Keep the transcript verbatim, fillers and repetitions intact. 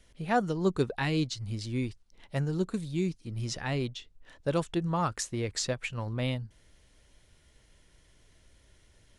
He had the look of age in his youth, and the look of youth in his age, that often marks the exceptional man.